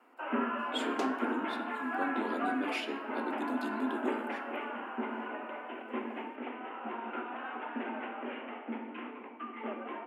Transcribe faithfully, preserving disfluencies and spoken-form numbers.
Sur une pelouse, une bande de ramets marchait avec des dandinements de gorge.